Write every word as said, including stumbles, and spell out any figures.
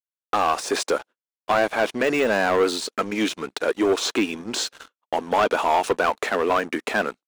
Ah, sister, I have had many an hour's amusement at your schemes on my behalf about Caroline Buchanan.